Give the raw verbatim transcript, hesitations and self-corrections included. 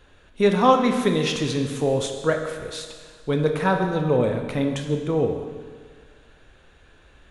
He had hardly finished his enforced breakfast when the cab and the lawyer came to the door.